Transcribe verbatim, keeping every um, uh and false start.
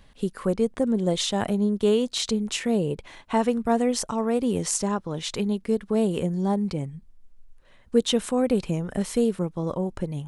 He quitted the militia and engaged in trade, having brothers already established in a good way in London, which afforded him a favourable opening.